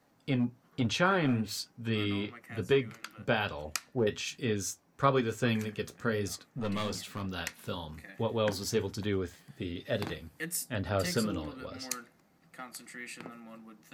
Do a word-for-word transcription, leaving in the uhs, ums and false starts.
In in Chimes, the the big battle, which is probably the thing that gets praised the most from that film, okay. what Wells was able to do with the editing it's, and how seminal it was. More concentration than one would think.